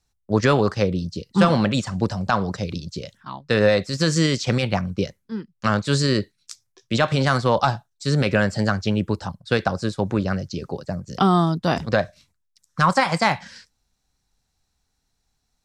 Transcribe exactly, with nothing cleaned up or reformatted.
我觉得我可以理解，虽然我们立场不同，嗯、但我可以理解。好，对对，这这是前面两点。嗯啊、呃，就是比较偏向说，啊、呃，就是每个人成长经历不同，所以导致说不一样的结果这样子。嗯，对对。然后再来再来